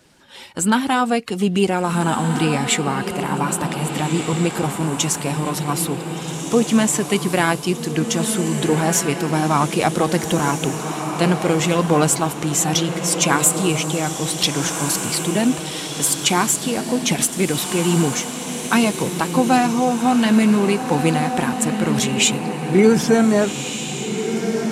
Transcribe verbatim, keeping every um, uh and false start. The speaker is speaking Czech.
Z nahrávek vybírala Hana Ondriášová, která vás také zdraví od mikrofonu Českého rozhlasu. Pojďme se teď vrátit do časů druhé světové války a protektorátu. Ten prožil Boleslav Písařík z části ještě jako středoškolský student, z části jako čerstvě dospělý muž. A jako takového ho neminuli povinné práce pro říši. Byl jsem jak